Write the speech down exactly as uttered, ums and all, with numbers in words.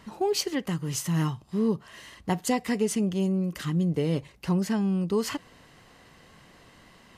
홍시를 따고 있어요. 오, 납작하게 생긴 감인데 경상도 사